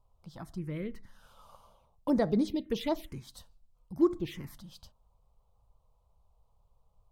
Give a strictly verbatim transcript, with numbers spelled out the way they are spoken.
auf die Welt. Und da bin ich mit beschäftigt, gut beschäftigt.